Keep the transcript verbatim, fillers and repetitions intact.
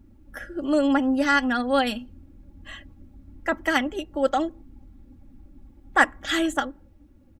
คือมึงมันยากนะเว้ยกับการที่กูต้องตัดใครสัก